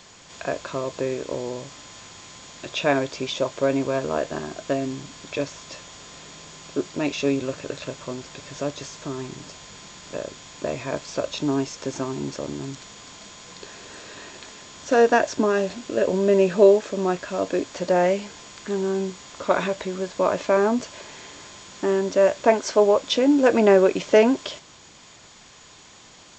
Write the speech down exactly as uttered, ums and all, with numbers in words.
at Car Boot or a charity shop or anywhere like that, then just make sure you look at the clip-ons, because I just find that they have such nice designs on them. So that's my little mini haul from my car boot today, and I'm quite happy with what I found. And uh, thanks for watching. Let me know what you think.